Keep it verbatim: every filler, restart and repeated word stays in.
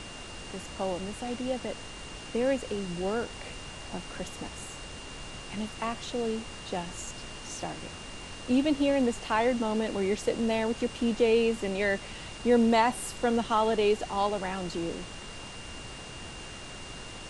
this poem, this idea that there is a work of Christmas, and it's actually just starting. Even here in this tired moment where you're sitting there with your P Js and your, your mess from the holidays all around you,